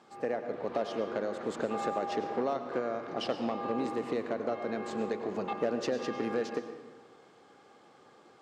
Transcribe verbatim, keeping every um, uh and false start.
Stereacă cotașilor care au spus că nu se va circula, că, așa cum am promis, de fiecare dată ne-am ținut de cuvânt. Iar în ceea ce privește